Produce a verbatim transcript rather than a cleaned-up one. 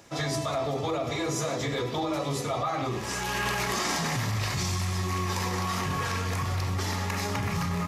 Para compor a mesa, diretora dos trabalhos.